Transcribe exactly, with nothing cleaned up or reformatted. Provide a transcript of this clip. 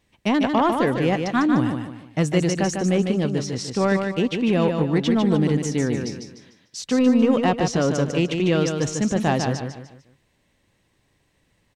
and, and author Viet Thanh Nguyen, as they discuss the making of this historic H B O original limited series. Stream new episodes of H B O's The Sympathizer